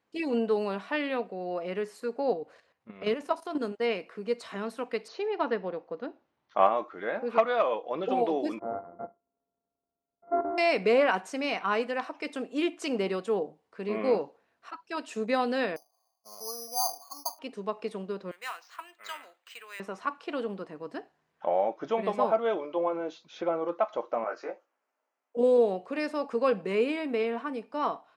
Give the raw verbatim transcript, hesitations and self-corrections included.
ski 운동을 하려고 애를 쓰고 음. 애를 썼었는데 그게 자연스럽게 취미가 돼 버렸거든. 아 그래? 그래서 하루에 어느 어 정도 그래서 운 네 매일 아침에 아이들을 학교에 좀 일찍 내려줘. 음. 그리고 학교 주변을 돌면 한 바퀴 두 바퀴 정도 돌면 삼 점 오 킬로미터에서 사 킬로미터 정도 되거든. 어 그 정도면 그래서 하루에 운동하는 시 시간으로 딱 적당하지. 어 그래서 그걸 매일매일 하니까